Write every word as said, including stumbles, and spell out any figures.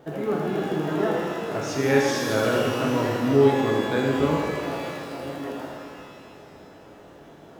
Así es, la verdad que estamos muy contentos.